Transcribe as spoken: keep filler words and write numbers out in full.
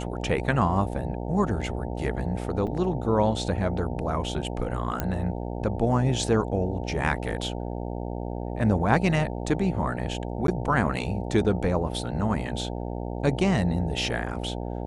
masks were taken off and orders were given for the little girls to have their blouses put on and the boys their old jackets, and the wagonette to be harnessed with Brownie, to the bailiff's annoyance, again in the shafts,